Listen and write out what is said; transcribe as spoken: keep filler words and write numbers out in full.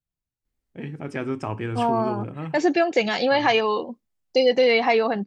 哎，大家就找别的出路哦，了啊。但是不用紧啊，因为还有，对对对，还有很